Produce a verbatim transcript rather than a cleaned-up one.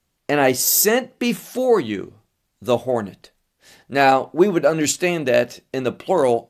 and I sent before you the hornet. Now, we would understand that in the plural